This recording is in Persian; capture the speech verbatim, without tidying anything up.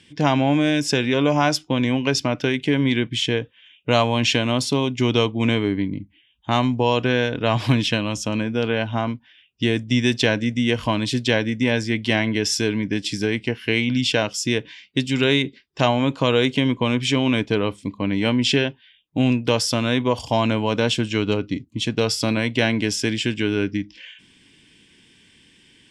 تمام سریال رو حذف کنی، اون قسمتایی که میره پیش روانشناس رو جداگونه ببینی. هم بار روانشناسانه داره، هم یه دید جدیدی، یه خوانش جدیدی از یه گنگستر میده، چیزایی که خیلی شخصیه. یه جورایی تمام کارهایی که میکنه پیش اون اعتراف میکنه. یا میشه اون داستانایی با خانواده‌شو جدا دید، میشه داستانای گنگستریشو جدا دید.